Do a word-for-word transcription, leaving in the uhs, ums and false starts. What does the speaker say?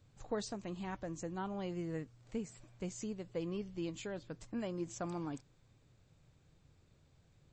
of course something happens, and not only do they, they see that they needed the insurance, but then they need someone like